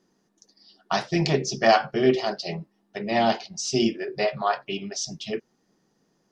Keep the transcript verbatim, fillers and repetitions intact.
I think it's about bird hunting, but now I can see that that might be misinterpreted.